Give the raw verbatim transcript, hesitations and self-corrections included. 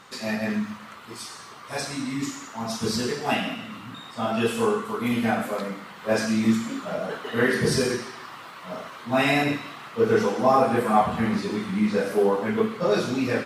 and it has to be used on specific land. It's not just for, for any kind of flooding. It has to be used uh, very specific uh, land, but there's a lot of different opportunities that we can use that for. And because we have